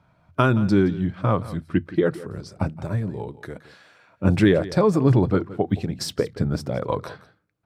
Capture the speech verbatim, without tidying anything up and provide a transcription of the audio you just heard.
And uh, you have prepared for us a dialogue. Andrea, tell us a little about what we can expect in this dialogue.